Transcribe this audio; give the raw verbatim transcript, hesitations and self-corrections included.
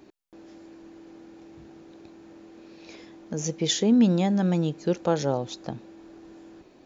запиши меня на маникюр пожалуйста